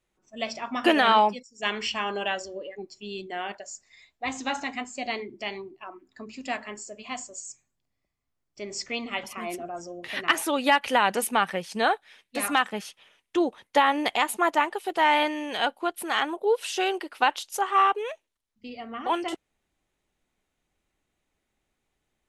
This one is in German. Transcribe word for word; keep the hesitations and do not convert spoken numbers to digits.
Vielleicht auch machen oder mit Genau. dir zusammenschauen oder so irgendwie, ne? Das, weißt du was, dann kannst du ja dein, dein ähm, Computer, kannst du, wie heißt das? Den Screen halt Was meinst teilen du? oder so, Ach genau. so, ja klar, das mache ich, ne? Das Ja, mache ich. Du, dann erstmal danke für deinen äh, kurzen Anruf. Schön gequatscht zu haben. wie immer. Und